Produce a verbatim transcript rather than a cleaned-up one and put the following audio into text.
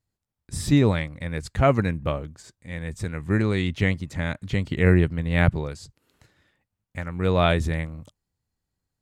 ceiling, and it's covered in bugs, and it's in a really janky ta- janky area of Minneapolis. And I'm realizing